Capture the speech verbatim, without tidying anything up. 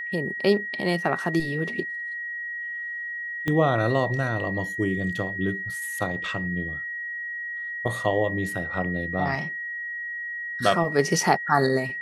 เห็นไอ้ในสารคดีพูดผิดพี่ว่านะรอบหน้าเรามาคุยกันเจาะลึกสายพันธุ์ดีกว่าว่าเขาอะมีสายพันธุ์อะไรบ้างได้แบบเข้าไปที่สายพันธุ์เลย